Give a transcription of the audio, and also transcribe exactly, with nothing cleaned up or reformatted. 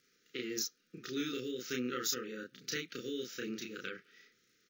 is glue the whole thing, or sorry, uh, tape the whole thing together